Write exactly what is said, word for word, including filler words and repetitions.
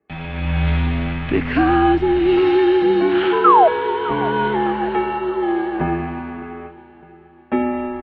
Because of you.